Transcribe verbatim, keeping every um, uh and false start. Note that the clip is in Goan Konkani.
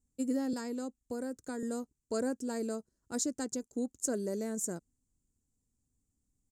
एकदां लायलो परत काडलो परत लायलो अशें ताचें खूब चल्लेलें आसा